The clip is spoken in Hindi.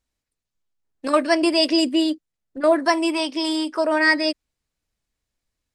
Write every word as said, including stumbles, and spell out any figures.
नोटबंदी देख ली थी। नोटबंदी देख ली, कोरोना देख।